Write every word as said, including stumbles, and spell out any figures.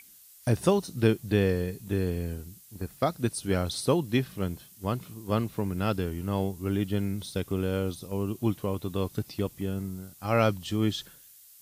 I thought the the the the fact that we are so different one one from another, you know, religion, seculars, or ultra-Orthodox, Ethiopian, Arab, Jewish,